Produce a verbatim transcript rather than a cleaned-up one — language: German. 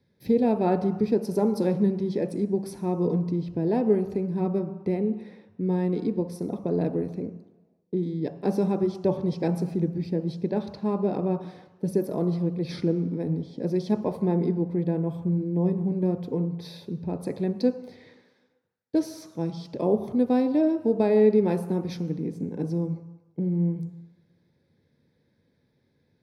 Fehler war, die Bücher zusammenzurechnen, die ich als E-Books habe und die ich bei LibraryThing habe, denn meine E-Books sind auch bei LibraryThing. Ja, also habe ich doch nicht ganz so viele Bücher, wie ich gedacht habe, aber das ist jetzt auch nicht wirklich schlimm, wenn ich... Also ich habe auf meinem E-Book-Reader noch neunhundert und ein paar zerklemmte. Das reicht auch eine Weile, wobei die meisten habe ich schon gelesen. Also... Mh,